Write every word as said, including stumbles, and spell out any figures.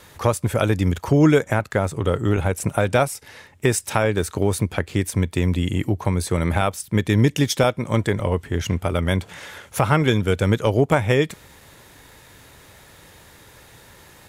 Kosten für alle, die mit Kohle, Erdgas oder Öl heizen. All das ist Teil des großen Pakets, mit dem die E U-Kommission im Herbst mit den Mitgliedstaaten und dem Europäischen Parlament verhandeln wird, damit Europa hält,